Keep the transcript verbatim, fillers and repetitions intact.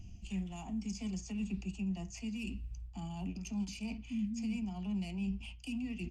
Kevla and the cell celery picking that city. Luchong che, Seri Nalo Nanny, King Yuri